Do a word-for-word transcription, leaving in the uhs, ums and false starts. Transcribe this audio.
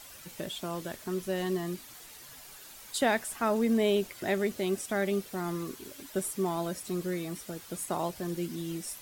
official that comes in and checks how we make everything, starting from the smallest ingredients like the salt and the yeast